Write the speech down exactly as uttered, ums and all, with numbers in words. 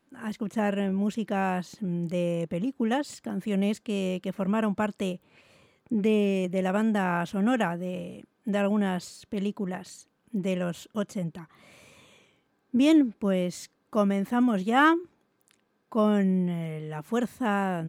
a escuchar músicas de películas, canciones que, que formaron parte de, de la banda sonora de, de algunas películas de los ochenta. Bien, pues comenzamos ya con la fuerza